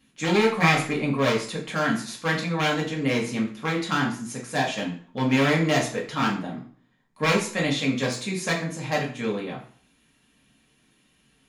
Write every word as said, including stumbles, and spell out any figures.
Julia Crosby and Grace took turns sprinting around the gymnasium three times in succession, while Miriam Nesbitt timed them, Grace finishing just two seconds ahead of Julia.